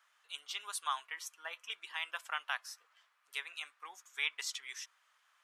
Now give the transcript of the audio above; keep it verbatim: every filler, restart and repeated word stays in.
The engine was mounted slightly behind the front axle, giving improved weight distribution.